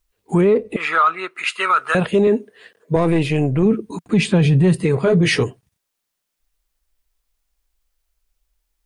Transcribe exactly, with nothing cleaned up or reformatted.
Wê ji aliyê piştêva derxînin, bavê jin dûr û pişta ji destên xwe bişon.